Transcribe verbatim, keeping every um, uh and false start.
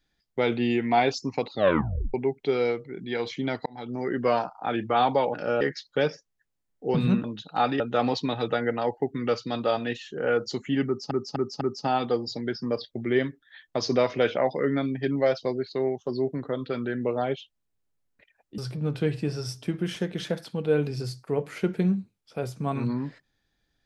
weil die meisten Vertragsprodukte, die aus China kommen, halt nur über Alibaba und äh, Express und mhm. Ali. Da muss man halt dann genau gucken, dass man da nicht äh, zu viel bezahlt, bezahlt. Das ist so ein bisschen das Problem. Hast du da vielleicht auch irgendeinen Hinweis, was ich so versuchen könnte in dem Bereich? Es gibt natürlich dieses typische Geschäftsmodell, dieses Dropshipping. Das heißt, man mhm.